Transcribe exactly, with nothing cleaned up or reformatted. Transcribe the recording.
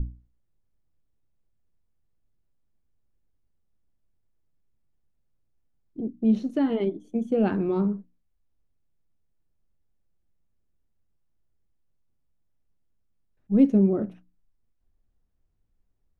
你你是在新西兰吗？我也在墨尔本。